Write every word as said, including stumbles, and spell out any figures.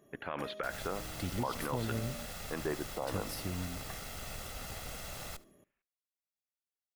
Thomas Baxter, Mark Nelson, and David Simon.